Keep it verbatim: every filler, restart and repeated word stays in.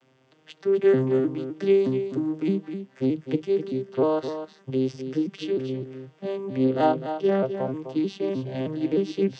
Together we play to be repetitive tasks, this picture and build up their competition and leadership